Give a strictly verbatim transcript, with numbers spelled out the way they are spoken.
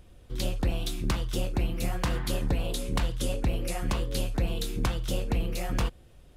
Get rain, make it rain, girl, make it rain, make it rain, girl, make it rain, make it rain, girl, make